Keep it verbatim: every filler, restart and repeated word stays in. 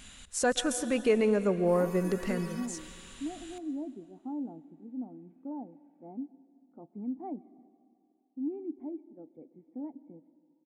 Such was the beginning of the War of Independence. Note how the edges are highlighted with an orange glow. Then, copy and paste. The newly pasted object is selected.